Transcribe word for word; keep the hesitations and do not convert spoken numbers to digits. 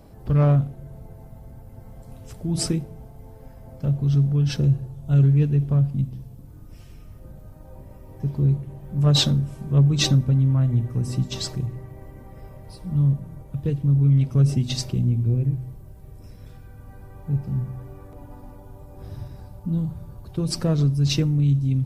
про вкусы. Так уже больше аюрведой пахнет. Такой в вашем, в обычном понимании классической. Ну, опять мы будем не классические о них говорить. Поэтому, ну, кто скажет, зачем мы едим?